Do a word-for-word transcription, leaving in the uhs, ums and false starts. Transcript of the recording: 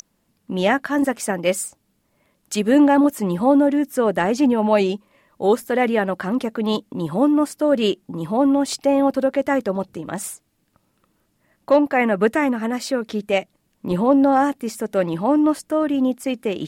宮神崎さんです。自分が持つ日本のルーツを大事に思い、オーストラリアの観客に日本のストーリー、日本の視点を届けたいと思っています。今回の舞台の話を聞いて、日本のアーティストと日本のストーリーについて一